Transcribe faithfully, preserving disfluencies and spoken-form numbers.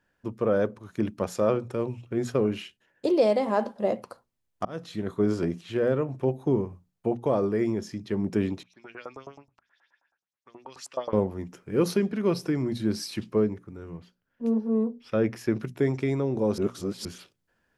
pra época que ele passava, então pensa hoje. Ele era errado pra época. Ah, tinha coisas aí que já era um pouco, pouco além, assim, tinha muita gente que já não, não gostava muito. Eu sempre gostei muito de assistir Pânico, né, moço? Uhum. Sabe que sempre tem quem não gosta dessas coisas.